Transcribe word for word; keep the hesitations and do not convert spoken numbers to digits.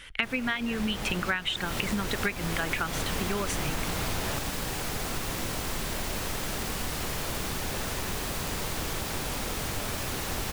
Every man you meet in Graustark is not a brigand, I trust, for your sake.